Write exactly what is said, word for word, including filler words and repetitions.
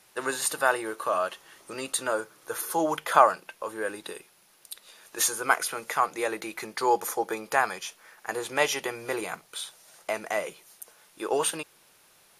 the resistor value required, you'll need to know the forward current of your L E D. This is the maximum current the L E D can draw before being damaged and is measured in milliamps, M A. You also need